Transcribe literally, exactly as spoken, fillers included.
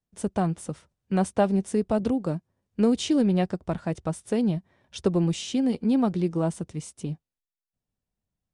танцев, наставница и подруга, научила меня, как порхать по сцене, чтобы мужчины не могли глаз отвести.